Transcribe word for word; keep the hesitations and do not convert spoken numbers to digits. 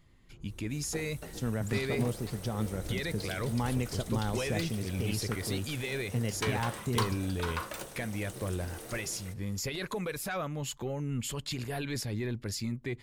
y que dice debe, quiere, claro, my mix-up Miles puede, session is dice que sí, y debe ser el eh, candidato a la presidencia. Ayer conversábamos con Xóchitl Gálvez, ayer el presidente